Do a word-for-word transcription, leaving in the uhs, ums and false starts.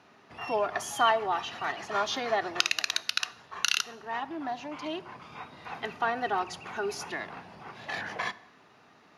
for a side wash harness, and I'll show you that a little later. You're going to grab your measuring tape and find the dog's pro sternum.